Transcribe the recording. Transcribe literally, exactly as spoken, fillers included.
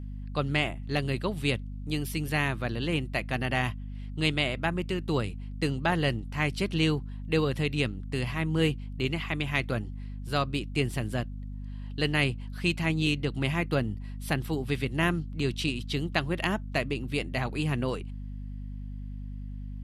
Còn mẹ là người gốc Việt nhưng sinh ra và lớn lên tại Canada. Người mẹ ba mươi tư tuổi, từng ba lần thai chết lưu, đều ở thời điểm từ hai mươi đến hai mươi hai tuần do bị tiền sản giật. Lần này, khi thai nhi được mười hai tuần, sản phụ về Việt Nam điều trị chứng tăng huyết áp tại Bệnh viện Đại học Y Hà Nội.